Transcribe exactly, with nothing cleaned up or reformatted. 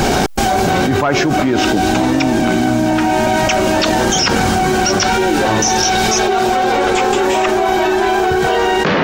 e faz chupisco.